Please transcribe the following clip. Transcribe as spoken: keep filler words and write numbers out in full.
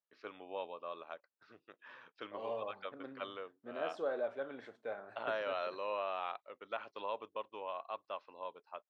فيلم بابا ده والّا حاجة. فيلم بابا ده آه، كان من بيتكلم من أسوأ الأفلام اللي شُفتها. أيوه، اللي هو من ناحية الهابط برضه أبدع في الهابط حتى.